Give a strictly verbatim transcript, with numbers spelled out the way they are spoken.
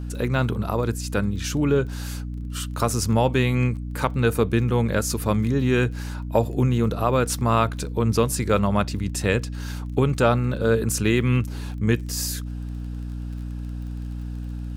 England und arbeitet sich dann in die Schule. Krasses Mobbing, kappende Verbindung erst zur Familie, auch Uni und Arbeitsmarkt und sonstiger Normativität und dann äh, ins Leben mit